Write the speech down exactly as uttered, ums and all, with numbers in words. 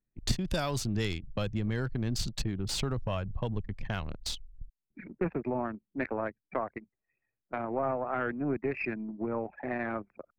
two thousand eight by the American Institute of Certified Public Accountants. This is Lauren Nicolai talking. Uh, while our new edition will have